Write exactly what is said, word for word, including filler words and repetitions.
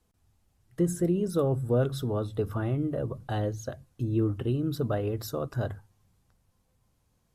This series of works was defined as "You Dreams" by its author.